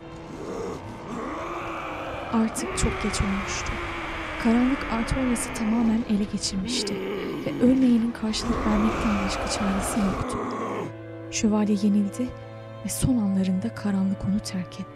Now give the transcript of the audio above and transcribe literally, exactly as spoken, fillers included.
Artık çok geç olmuştu. Karanlık Artorias'ı tamamen ele geçirmişti ve ölmeyenin karşılık vermekten başka çaresi yoktu. Şövalye yenildi ve son anlarında karanlık onu terk etti.